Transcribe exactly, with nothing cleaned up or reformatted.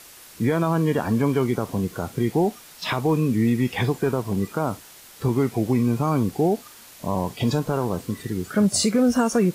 위안화 환율이 안정적이다 보니까, 그리고 자본 유입이 계속되다 보니까 덕을 보고 있는 상황이고 어, 괜찮다라고 말씀드리고 있습니다. 그럼 지금 사서